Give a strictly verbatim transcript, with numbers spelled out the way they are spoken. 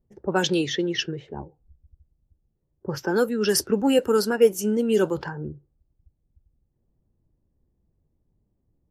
poważniejszy niż myślał. Postanowił, że spróbuje porozmawiać z innymi robotami.